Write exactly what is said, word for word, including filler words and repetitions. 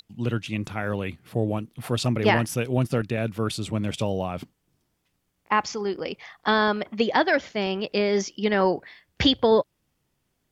liturgy entirely for one for somebody yeah. once they once they're dead versus when they're still alive. Absolutely. Um, the other thing is, you know, people